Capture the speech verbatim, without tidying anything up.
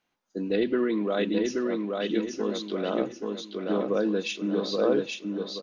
The neighbouring ridings are Pire, Force, Tolain, Dorval, Lachine, Dorval,